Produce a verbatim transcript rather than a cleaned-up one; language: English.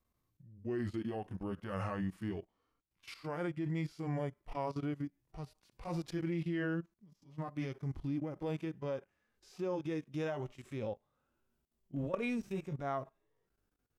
ways that y'all can break down how you feel. Try to give me some like positive pos- positivity here. Let's not be a complete wet blanket, but still get get out what you feel. What do you think about